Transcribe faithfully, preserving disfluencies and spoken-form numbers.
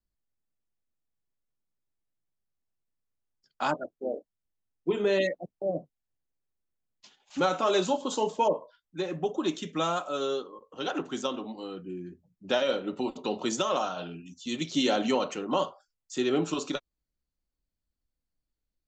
Ah, d'accord. Oui, mais attends, mais attends, les offres sont fortes. Les- beaucoup d'équipes là, euh, regarde le président de, euh, de- d'ailleurs, le, ton président là, qui- lui qui est à Lyon actuellement, c'est les mêmes choses qu'il